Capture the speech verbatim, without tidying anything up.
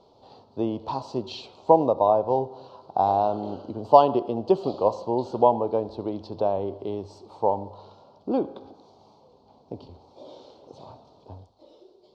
The passage from the Bible, um, you can find it in different Gospels. The one we're going to read today is from Luke. Thank you.